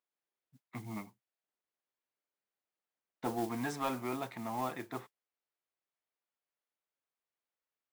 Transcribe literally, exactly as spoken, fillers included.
اهم. طب وبالنسبة اللي بيقول لك إن هو الطفل